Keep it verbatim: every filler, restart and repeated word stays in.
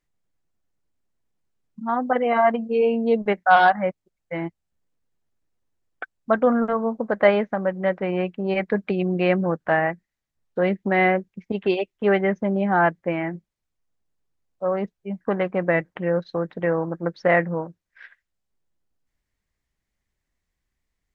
हाँ पर यार ये ये बेकार है चीजें। बट उन लोगों को पता है, ये समझना चाहिए कि ये तो टीम गेम होता है। तो इसमें किसी के एक की वजह से नहीं हारते हैं। तो इस चीज को लेके बैठ रहे हो, सोच रहे हो, मतलब सैड हो।